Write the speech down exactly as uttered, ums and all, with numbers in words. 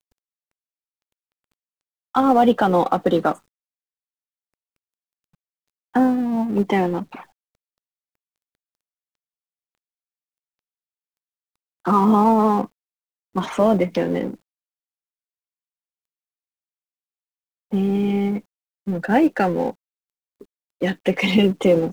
ああ、ワリカのアプリが。ああ、みたいな。ああ、まあそうですよね。ええ、もう外貨もやってくれるっていうの